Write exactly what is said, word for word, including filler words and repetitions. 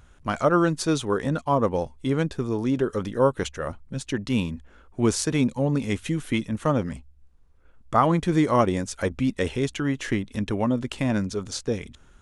My utterances were inaudible even to the leader of the orchestra, Mister Dean, who was sitting only a few feet in front of me. Bowing to the audience, I beat a hasty retreat into one of the canyons of the stage.